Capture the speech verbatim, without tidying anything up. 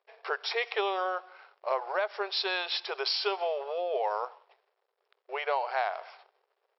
particular uh, references to the Civil War we don't have.